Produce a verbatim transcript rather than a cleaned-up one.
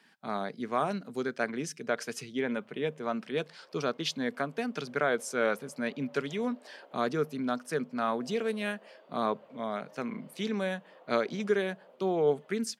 Иван, вот это английский, да, кстати, Елена, привет, Иван, привет, тоже отличный контент, разбирается, соответственно, интервью, делает именно акцент на аудирование, там, фильмы, игры, то, в принципе,